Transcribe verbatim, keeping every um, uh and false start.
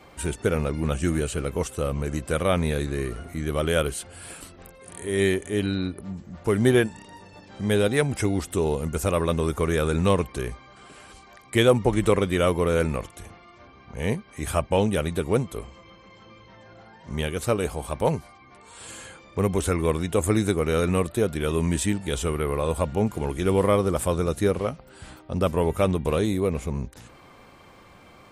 Se esperan algunas lluvias en la costa mediterránea y de, y de Baleares. Eh, el, pues miren, me daría mucho gusto empezar hablando de Corea del Norte. Queda un poquito retirado Corea del Norte, ¿eh? Y Japón ya ni te cuento. Mira que está lejos Japón. Bueno, pues el gordito feliz de Corea del Norte ha tirado un misil que ha sobrevolado Japón, como lo quiere borrar de la faz de la Tierra, anda provocando por ahí, bueno, son...